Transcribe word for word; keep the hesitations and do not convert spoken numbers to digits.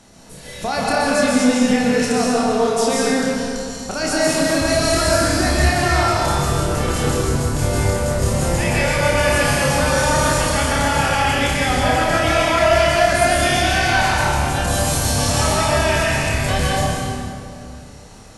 Five times he's been Canada's top number one singer. And I say for good day on earth, Nick Daniel! Thank you very much.